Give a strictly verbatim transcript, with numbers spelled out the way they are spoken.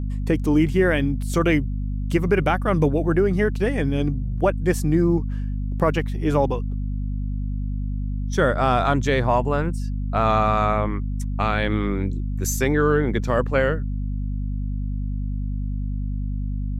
take the lead here and sort of give a bit of background about what we're doing here today and then what this new project is all about. Sure. Uh, I'm Jay Hovland. Um, I'm the singer and guitar player.